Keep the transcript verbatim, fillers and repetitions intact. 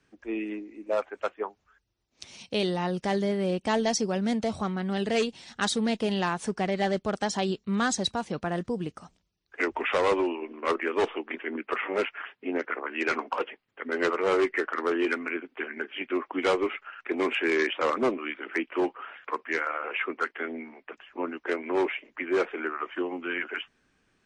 y, y la aceptación. El alcalde de Caldas, igualmente, Juan Manuel Rey, asume que en la azucarera de Portas hay más espacio para el público. Creo que o sábado habría doce ou quince mil personas e na Carballeira non collen. Tamén é verdade que a Carballeira necesita os cuidados que non se estaban dando e, de feito, a propia Xunta que ten patrimonio que non nos impide a celebración de festas.